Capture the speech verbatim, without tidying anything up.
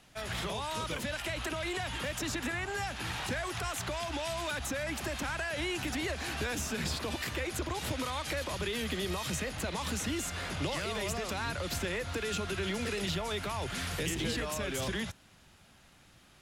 Oh, aber vielleicht geht er noch rein. Jetzt ist er drinnen. Zählt das Goal mal. Er zeigt dort her. Irgendwie. Der Stock geht zum Bruch vom Rageb. Aber irgendwie im Nachsetzen machen sie es. No, ja, ich weiss voilà. nicht wer. Ob es der Hetter ist oder der Jüngere, ist ja egal. Es ist, ist egal, jetzt ja. drei